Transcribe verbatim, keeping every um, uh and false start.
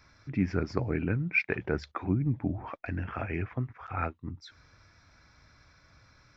Dieser Säulen stellt das Grünbuch eine Reihe von Fragen zu.